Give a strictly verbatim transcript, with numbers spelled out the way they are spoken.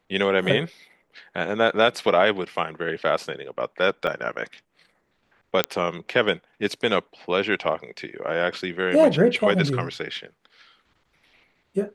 You know what I Right. mean? And that that's what I would find very fascinating about that dynamic. But um, Kevin, it's been a pleasure talking to you. I actually very Yeah, much great enjoyed talking this to you. conversation. Yeah.